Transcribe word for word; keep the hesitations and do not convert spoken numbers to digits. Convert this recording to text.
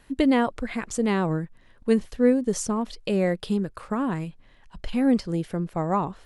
been out perhaps an hour, when through the soft air came a cry, apparently from far off.